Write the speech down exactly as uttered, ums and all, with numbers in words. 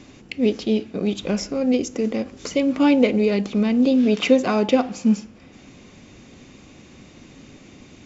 which is which also leads to the same point that we are demanding we choose our jobs